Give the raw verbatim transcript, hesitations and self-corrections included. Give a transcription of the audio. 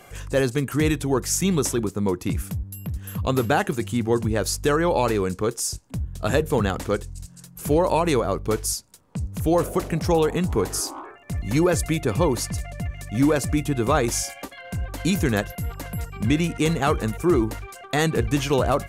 that has been created to work seamlessly with the motif. On the back of the keyboard, we have stereo audio inputs, a headphone output, four audio outputs, four foot controller inputs, U S B to host, U S B to device, Ethernet, MIDI in, out, and through, and a digital output.